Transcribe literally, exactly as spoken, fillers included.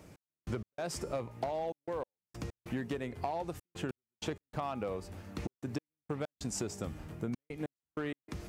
the best of all worlds. You're getting all the features of the chicken condos with the digging prevention system, the maintenance-free